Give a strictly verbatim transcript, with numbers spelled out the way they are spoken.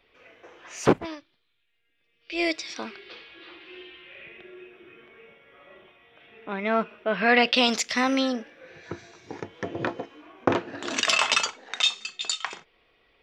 So beautiful. Oh no, a hurricane's coming.